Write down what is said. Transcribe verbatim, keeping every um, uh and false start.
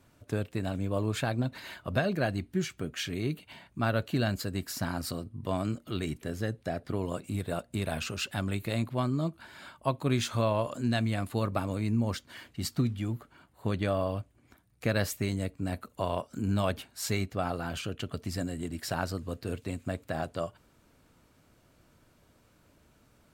történelmi valóságnak. A belgrádi püspökség már a kilencedik században létezett, tehát róla írásos emlékeink vannak, akkor is, ha nem ilyen formában, mint most, hisz tudjuk, hogy a keresztényeknek a nagy szétválása csak a tizenegyedik században történt meg, tehát a